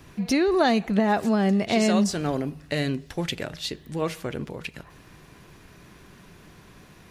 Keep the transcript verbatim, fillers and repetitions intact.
do like that one. She's and also known in, in Portugal. She, Waterford in Portugal.